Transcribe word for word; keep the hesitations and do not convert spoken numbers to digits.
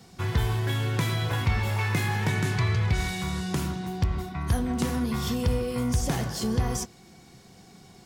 I'm drowning here inside your lies.